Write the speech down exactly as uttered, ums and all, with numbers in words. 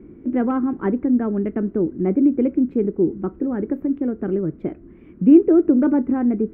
ప్రవాహం అధికంగా ఉండటంతో నదిని తిలకించేందుకు భక్తులు అధిక సంఖ్యలో తరలివచ్చారు. దీంతో తుంగభద్ర నది